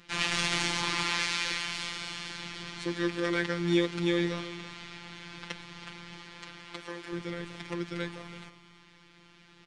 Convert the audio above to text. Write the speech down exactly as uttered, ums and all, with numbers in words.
食欲がないか、にお匂いが。なかなか食べてないか、食べてないか。